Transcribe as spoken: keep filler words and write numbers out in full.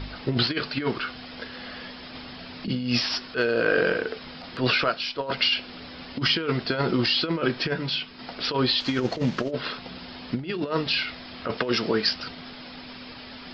um bezerro de ogro. E uh, pelos fatos históricos, os samaritanos, os samaritanos só existiram como povo mil anos após o êxodo.